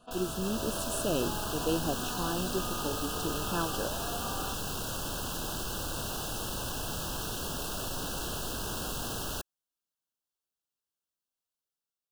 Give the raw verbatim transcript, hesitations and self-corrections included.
It is needless to say that they had trying difficulties to encounter.